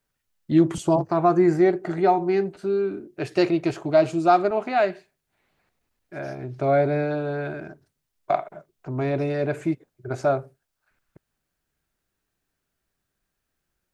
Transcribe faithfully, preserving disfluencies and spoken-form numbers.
E o pessoal estava a dizer que realmente as técnicas que o gajo usava eram reais. Eh, então era. Pá, também era, era fixe, engraçado.